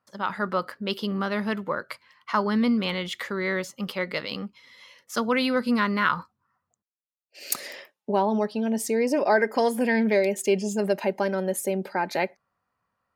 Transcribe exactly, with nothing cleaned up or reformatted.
about her book, Making Motherhood Work, How Women Manage Careers and Caregiving. So what are you working on now? Well, I'm working on a series of articles that are in various stages of the pipeline on this same project.